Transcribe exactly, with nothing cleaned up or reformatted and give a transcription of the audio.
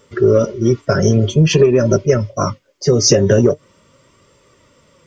格以反映军事力量的变化就显得有